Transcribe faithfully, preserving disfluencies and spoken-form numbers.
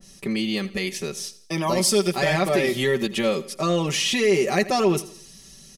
comedian basis. And like, also the fact I have like, to hear the jokes. Oh shit! I thought it was